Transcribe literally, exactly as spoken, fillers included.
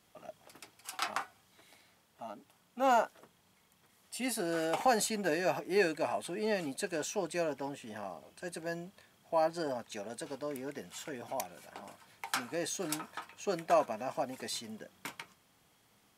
好了，啊啊，那其实换新的也有也有一个好处，因为你这个塑胶的东西哈，在这边发热啊，久了这个都有点脆化了的哈，你可以顺顺道把它换一个新的。